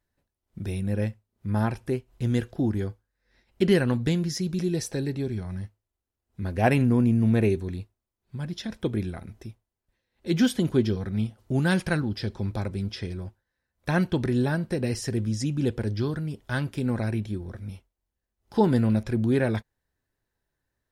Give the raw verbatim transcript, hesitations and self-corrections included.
Venere, Marte e Mercurio, ed erano ben visibili le stelle di Orione, magari non innumerevoli, ma di certo brillanti. E giusto in quei giorni un'altra luce comparve in cielo, tanto brillante da essere visibile per giorni anche in orari diurni. Come non attribuire alla